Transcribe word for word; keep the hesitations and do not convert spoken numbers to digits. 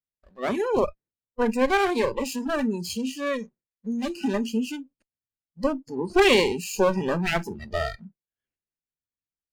因为我我觉得有的时候你其实你们可能平时都不会说什么话怎么的，